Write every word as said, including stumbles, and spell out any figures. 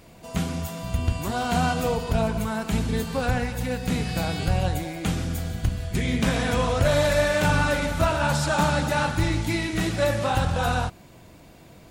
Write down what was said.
Μα άλλο πράγμα την τρυπάει και τη χαλάει. Είναι ωραία η θάλασσα γιατί κινείται πάντα.